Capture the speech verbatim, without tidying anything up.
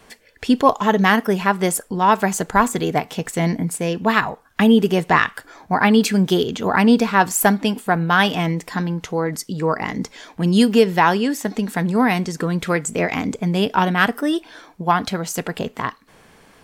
people automatically have this law of reciprocity that kicks in and say, wow, I need to give back, or I need to engage, or I need to have something from my end coming towards your end. When you give value, something from your end is going towards their end, and they automatically want to reciprocate that.